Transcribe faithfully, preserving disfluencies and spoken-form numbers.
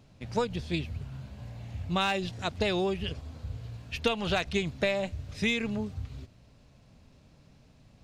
Foi difícil, mas até hoje estamos aqui em pé, firme.